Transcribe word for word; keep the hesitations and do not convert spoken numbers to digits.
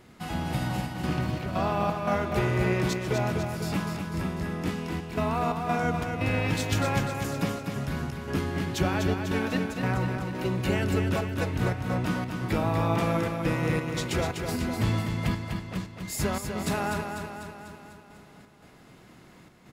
Garbage trucks, garbage trucks, driving through the town in cans of Coca-Cola. Garbage trucks, sometimes